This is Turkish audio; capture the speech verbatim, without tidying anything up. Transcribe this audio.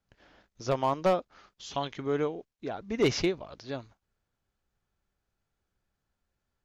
Zamanında sanki böyle o- ya bir de şey vardı canım.